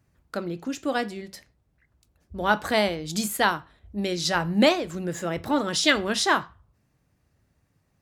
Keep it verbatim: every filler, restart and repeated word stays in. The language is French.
comme les couches pour adultes. Bon après, je dis ça, mais jamais vous ne me ferez prendre un chien ou un chat.